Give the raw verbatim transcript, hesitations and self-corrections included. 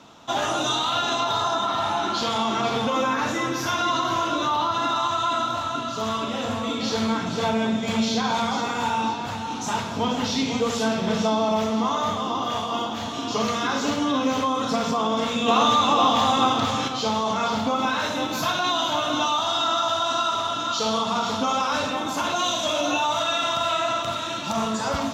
خورشید و صد هزار ماه چون از نور مرتضی را شاه عبدالعظیم سلام الله شاه عبدالعظیم سلام الله حاتم